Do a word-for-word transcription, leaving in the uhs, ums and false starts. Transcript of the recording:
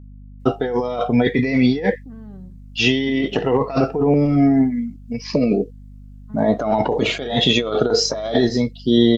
pela por uma epidemia hum. de, que é provocada por um, um fungo. Né? Então é um pouco diferente de outras séries em que